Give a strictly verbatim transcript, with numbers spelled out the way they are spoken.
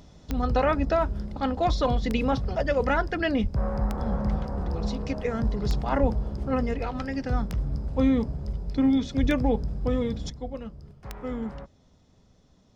Sementara kita akan kosong. Si Dimas tuh nggak jago berantem deh nih. Hmm, tinggal sedikit ya, tinggal separuh. Malah nyari amannya kita kan. Ayo, terus ngejar bro. Ayo, itu si kapan ya. Ayo.